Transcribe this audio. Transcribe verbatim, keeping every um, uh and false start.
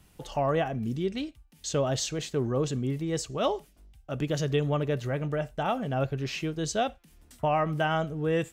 Altaria immediately. So I switched to Rose immediately as well, uh, because I didn't want to get Dragon Breath down, and now I can just shield this up, farm down with